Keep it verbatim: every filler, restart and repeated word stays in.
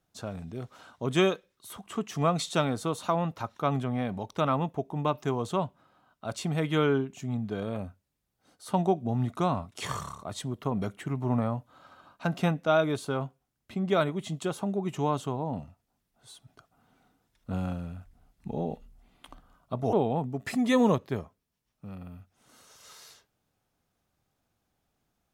사연인데요. 어제 속초 중앙시장에서 사온 닭강정에 먹다 남은 볶음밥 데워서 아침 해결 중인데 선곡 뭡니까? 캬, 아침부터 맥주를 부르네요. 한 캔 따야겠어요. 핑계 아니고 진짜 선곡이 좋아서 했습니다. 네, 뭐, 아, 뭐, 뭐 핑계면 어때요? 네.